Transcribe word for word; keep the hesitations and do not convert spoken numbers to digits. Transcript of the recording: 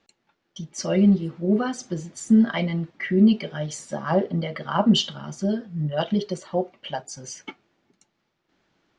Die Zeugen Jehovas besitzen einen Königreichssaal in der Grabenstraße nördlich des Hauptplatzes.